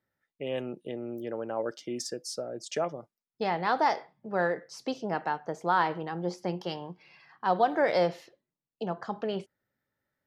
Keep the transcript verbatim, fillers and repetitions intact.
And in, you know, in our case, it's uh, it's Java. Yeah, now that we're speaking about this live, you know, I'm just thinking, I wonder if, you know, companies